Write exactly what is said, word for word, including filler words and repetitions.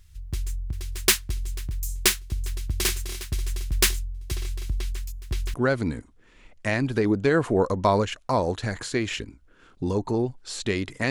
revenue, and they would therefore abolish all taxation, local, state, and